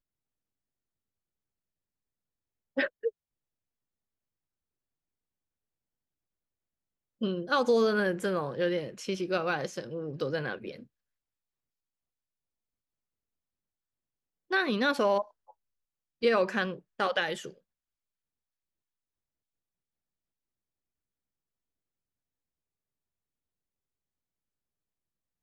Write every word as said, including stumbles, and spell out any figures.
嗯，澳洲真的这种有点奇奇怪怪的生物都在那边。那你那时候也有看到袋鼠？